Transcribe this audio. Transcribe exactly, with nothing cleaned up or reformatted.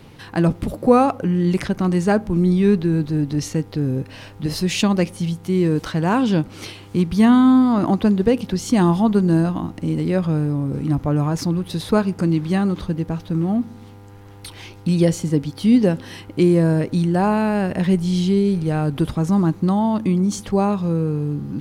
Alors pourquoi les Crétins des Alpes au milieu de, de, de, cette, de ce champ d'activité très large ? Eh bien, Antoine Debec est aussi un randonneur. Et d'ailleurs, euh, il en parlera sans doute ce soir, il connaît bien notre département. Il y a ses habitudes et euh, il a rédigé, il y a deux trois ans maintenant, une histoire euh,